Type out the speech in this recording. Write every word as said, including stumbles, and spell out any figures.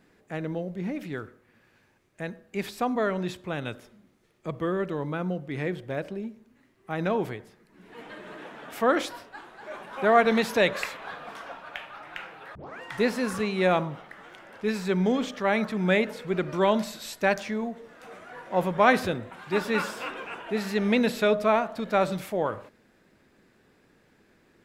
animal behavior. And if somewhere on this planet a bird or a mammal behaves badly, I know of it. First, there are the mistakes. This is the um, this is a moose trying to mate with a bronze statue of a bison. This is this is in Minnesota, two thousand four.